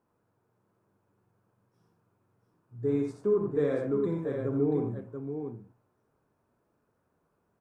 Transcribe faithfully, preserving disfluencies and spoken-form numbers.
They stood there looking at the moon. At the moon.